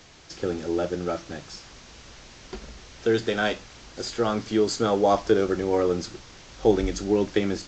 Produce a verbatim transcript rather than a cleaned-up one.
killing eleven roughnecks. Thursday night, a strong fuel smell wafted over New Orleans, holding its world-famous